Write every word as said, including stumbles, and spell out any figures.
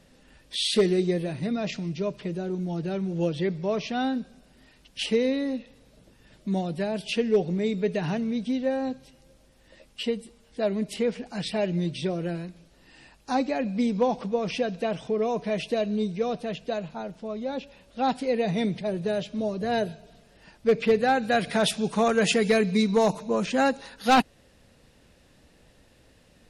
صله رحمش اونجا پدر و مادر مواظب باشند که مادر چه لقمه‌ای به دهن میگیرد که در اون طفل اثر میگذارد. اگر بیباک باشد در خوراکش، در نیاتش، در حرفایش، قطع رحم کرده است. مادر و پدر در کسب و کارش اگر بیباک باشد قطع